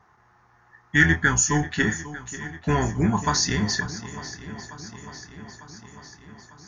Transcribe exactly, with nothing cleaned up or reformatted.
Ele pensou que, com alguma paciência